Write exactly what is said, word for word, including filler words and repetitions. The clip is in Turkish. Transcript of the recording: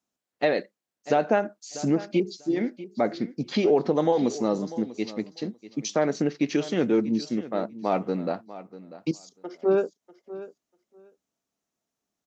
Evet. Zaten sınıf geçtiğim, bak şimdi iki ortalama olması lazım sınıf geçmek için. Üç tane sınıf geçiyorsun ya dördüncü sınıfa vardığında. Bir sınıfı